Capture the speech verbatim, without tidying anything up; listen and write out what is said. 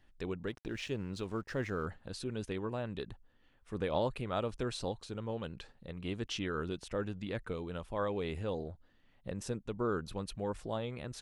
they would break their shins over treasure as soon as they were landed, for they all came out of their sulks in a moment, and gave a cheer that started the echo in a faraway hill, and sent the birds once more flying and